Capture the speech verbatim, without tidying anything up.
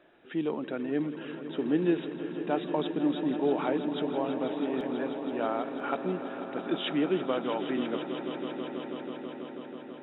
Viele Unternehmen zumindest das Ausbildungsniveau halten zu wollen, was sie im letzten Jahr hatten. Das ist schwierig, weil wir auch weniger